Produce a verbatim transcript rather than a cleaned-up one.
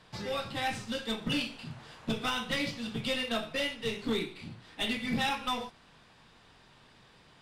Forecast is looking bleak. The foundation is beginning to bend and creak. And if you have no